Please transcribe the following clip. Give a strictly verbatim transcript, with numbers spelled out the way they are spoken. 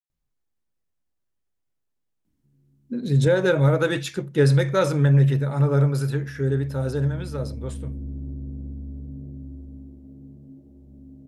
Rica ederim. Arada bir çıkıp gezmek lazım memleketi. Anılarımızı te- şöyle bir tazelememiz lazım dostum.